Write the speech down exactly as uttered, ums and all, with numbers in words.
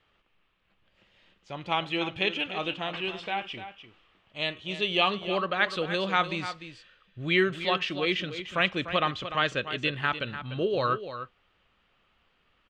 Sometimes you're the pigeon, other times you're the statue. And he's a young quarterback, so he'll have these weird fluctuations. Frankly put, I'm surprised that it didn't happen more.